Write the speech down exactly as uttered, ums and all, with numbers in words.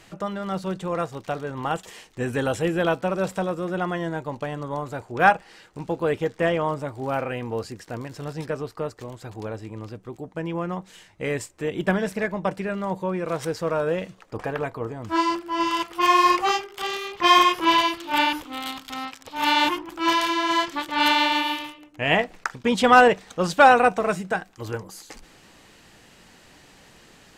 De unas ocho horas o tal vez más, desde las seis de la tarde hasta las dos de la mañana. Acompáñanos, vamos a jugar un poco de G T A y vamos a jugar Rainbow Six también. Son las únicas dos cosas que vamos a jugar, así que no se preocupen. Y bueno, este y también les quería compartir el nuevo hobby, raza. Es hora de tocar el acordeón. ¿Eh? ¡Su pinche madre! Los espero al rato, racita. Nos vemos.